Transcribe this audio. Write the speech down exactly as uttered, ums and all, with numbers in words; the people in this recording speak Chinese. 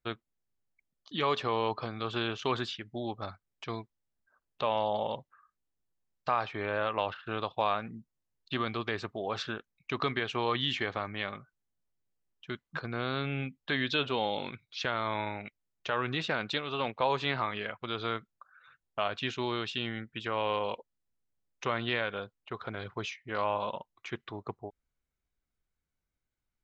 要求可能都是硕士起步吧，就到大学老师的话，基本都得是博士，就更别说医学方面了。就可能对于这种像，假如你想进入这种高薪行业，或者是啊、技术性比较专业的，就可能会需要去读个博。